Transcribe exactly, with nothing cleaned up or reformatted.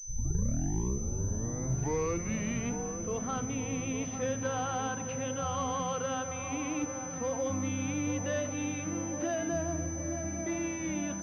ولی تو همیشه در کنارمی، تو امید این